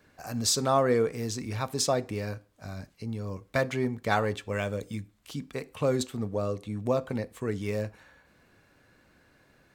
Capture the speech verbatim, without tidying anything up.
And the scenario is that you have this idea uh, in your bedroom, garage, wherever. You keep it closed from the world. You work on it for a year.